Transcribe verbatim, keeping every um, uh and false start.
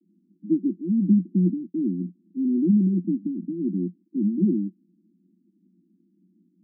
Visit r b q dot org and illuminations dot bible for more